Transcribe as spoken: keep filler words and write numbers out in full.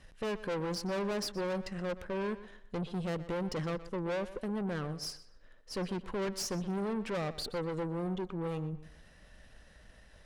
Ferko was no less willing to help her than he had been to help the wolf and the mouse, so he poured some healing drops over the wounded wing.